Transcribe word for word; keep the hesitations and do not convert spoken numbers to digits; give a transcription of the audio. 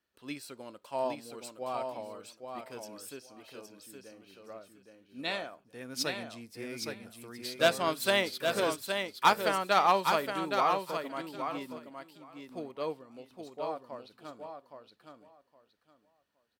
Police are going to call Police more squad call cars squad because in the system because in the system now. Damn, that's like in G T A. It's like in three. That's what I'm saying. That's what I'm saying. I found out. I was like, dude, I was like, dude, why the fuck am I keep getting pulled over and more pulled over cars are coming?